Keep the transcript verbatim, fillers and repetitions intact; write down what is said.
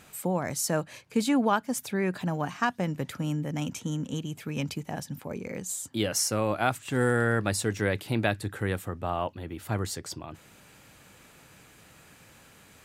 four. So could you walk us through kind of what happened between the nineteen eighty-three and two thousand four years? Yes. So after my surgery, I came back to Korea for about maybe five or six months.